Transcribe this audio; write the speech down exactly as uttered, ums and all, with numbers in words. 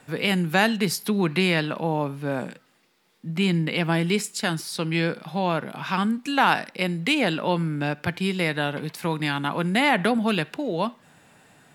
En väldigt stor del av din evangelisttjänst som ju har handlat en del om partiledarutfrågningarna, och när de håller på